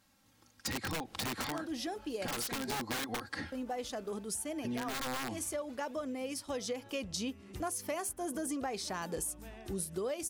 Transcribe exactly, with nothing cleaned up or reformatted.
Take hope, take heart. Quando Jean-Pierre, o embaixador do Senegal, conheceu o gabonês Roger Kedi nas festas das embaixadas. Os dois